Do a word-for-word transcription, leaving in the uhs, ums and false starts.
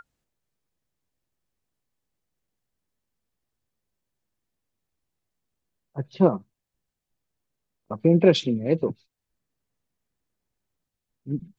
अच्छा, काफी इंटरेस्टिंग है ये तो।